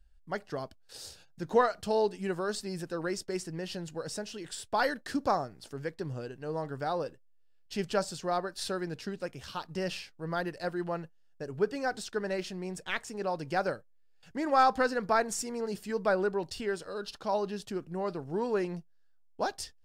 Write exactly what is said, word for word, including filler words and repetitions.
Mic drop. The court told universities that their race-based admissions were essentially expired coupons for victimhood, no longer valid. Chief Justice Roberts, serving the truth like a hot dish, reminded everyone that whipping out discrimination means axing it all together. Meanwhile, President Biden, seemingly fueled by liberal tears, urged colleges to ignore the ruling. What?